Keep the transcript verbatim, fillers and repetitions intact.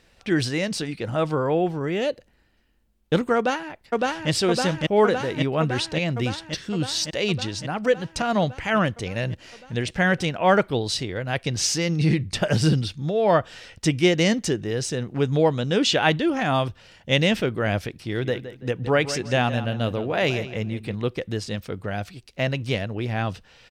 in so you can hover over it, it'll grow back. Grow back and so it's back, important that you understand these two stages. And I've written a ton on parenting, and, and there's parenting articles here, and I can send you dozens more to get into this and with more minutia. I do have an infographic here that, that, that breaks it down in another way, and, and you can look at this infographic. And again, we have